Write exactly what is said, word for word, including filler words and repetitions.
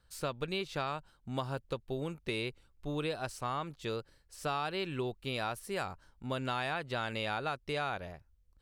सभनें शा म्हत्तवपूर्ण ते पूरे असम च सारे लोकें आसेआ मनाया जाने आह्‌ला तेहार ऐ।